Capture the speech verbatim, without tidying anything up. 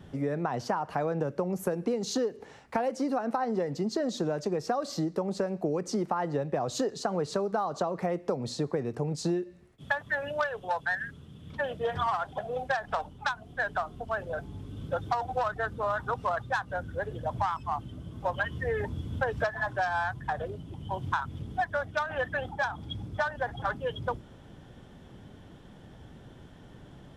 元买下台湾的东森电视。凯雷集团发言人已经证实了这个消息。东森国际发言人表示，尚未收到召开董事会的通知。但是因为我们这边哈、哦，曾经在董上次董事会有有通过，就是说如果价格合理的话哈、哦，我们是会跟那个凯雷一起出场。那时候交易的对象、交易的条件都。